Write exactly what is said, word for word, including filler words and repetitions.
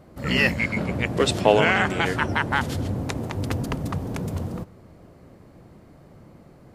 Yeah. Where's Paulo in here?